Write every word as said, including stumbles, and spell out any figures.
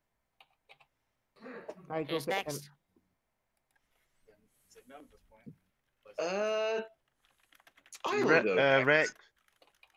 I Who's go next? Uh, I will go uh, next. Rex.